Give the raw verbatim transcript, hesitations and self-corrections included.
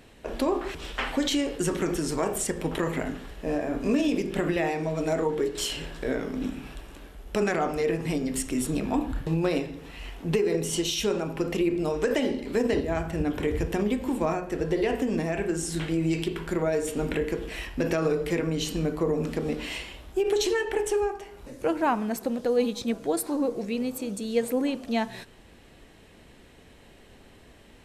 Хто хоче запротезуватися по програмі. Ми її відправляємо, вона робить панорамний рентгенівський знімок. Ми дивимося, що нам потрібно видаляти, наприклад, там лікувати, видаляти нерви з зубів, які покриваються, наприклад, металокерамічними коронками. І починаємо працювати. Програма на стоматологічні послуги у Вінниці діє з липня.